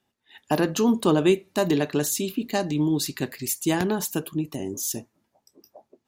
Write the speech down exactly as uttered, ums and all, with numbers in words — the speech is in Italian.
Ha raggiunto la vetta della classifica di musica cristiana statunitense.